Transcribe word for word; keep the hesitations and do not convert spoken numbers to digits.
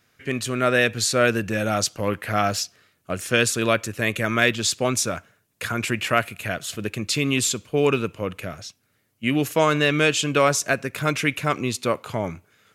Into another episode of the Dead Ass Podcast. I'd firstly like to thank our major sponsor, Country Trucker Caps, for the continued support of the podcast. You will find their merchandise at the country companies dot com.